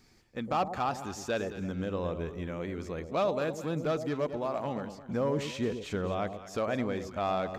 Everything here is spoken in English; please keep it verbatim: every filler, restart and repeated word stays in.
And Bob Costas said it in the middle of it, you know, he was like, well, Lance Lynn does give up a lot of homers. No shit, Sherlock. So anyways, uh,